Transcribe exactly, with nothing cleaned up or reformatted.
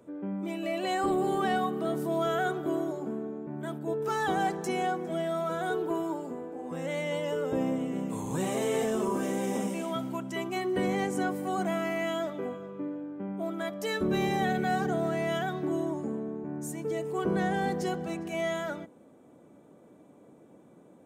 Milele uwe ubavu wangu, na kupatia moyo wangu. Wewe, wewe ni wakutengeneza furaha yangu, unatembea na roho yangu, sije kunacha peke yangu.